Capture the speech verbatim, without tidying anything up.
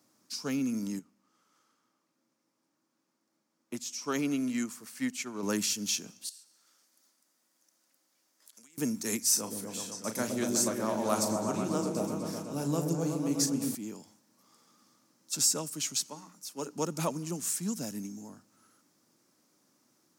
training you. It's training you for future relationships. We even date selfish. Like I hear this, like I'll ask me, what do you love about him? Well, I love the way he makes me feel. It's a selfish response. What, what about when you don't feel that anymore?